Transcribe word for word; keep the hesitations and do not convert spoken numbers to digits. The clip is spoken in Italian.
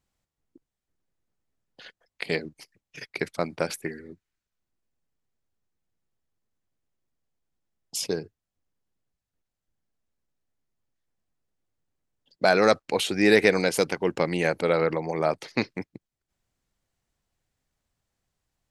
Che, che fantastico. Sì. Beh, allora posso dire che non è stata colpa mia per averlo mollato.